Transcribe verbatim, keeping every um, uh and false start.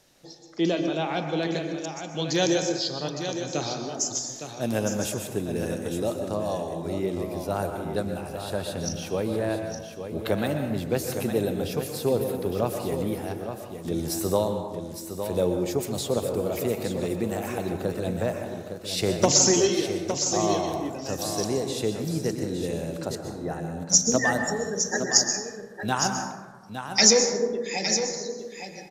إلى الملاعب، ولكن مونديال ياسر الشهراني انتهى للأسف. أنا لما شفت اللقطة وهي اللي ظهرت قدامنا على الشاشة من شوية، وكمان مش بس كده، لما شفت صور فوتوغرافيا ليها للاصطدام، فلو شفنا صورة فوتوغرافية كانوا جايبينها أحد وكالات الأنباء شديدة تفصيلية تفصيلية آه تفصيلية شديدة القسوة يعني. طبعا طبعا نعم نعم عايز أقول لك حاجة